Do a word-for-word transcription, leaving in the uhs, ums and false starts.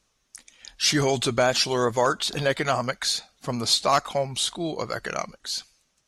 She holds a Bachelor of Arts in Economics from the Stockholm School of Economics.